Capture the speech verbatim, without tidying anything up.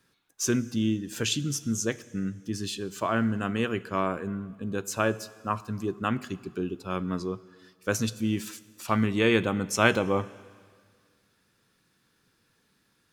sind die verschiedensten Sekten, die sich äh, vor allem in Amerika in, in der Zeit nach dem Vietnamkrieg gebildet haben. Also ich weiß nicht, wie f- familiär ihr damit seid, aber